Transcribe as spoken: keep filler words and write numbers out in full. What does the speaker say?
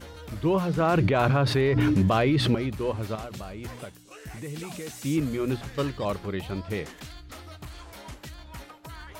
दो हज़ार ग्यारह से बाईस मई दो हज़ार बाईस तक दिल्ली के तीन म्यूनिसिपल कॉरपोरेशन थे।